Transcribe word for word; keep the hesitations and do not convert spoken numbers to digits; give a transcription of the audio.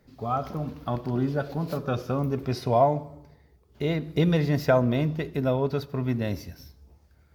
quatro. Autoriza a contratação de pessoal emergencialmente e dá outras providências.